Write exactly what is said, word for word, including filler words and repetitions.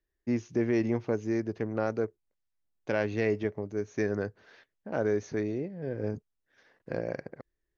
Eles deveriam fazer determinada tragédia acontecer, né? Cara, isso aí é,